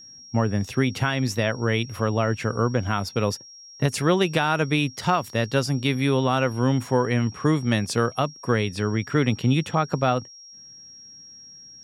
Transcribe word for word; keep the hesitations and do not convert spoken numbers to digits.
more than three times that rate for larger urban hospitals. That's really got to be tough. That doesn't give you a lot of room for improvements or upgrades or recruiting. Can you talk about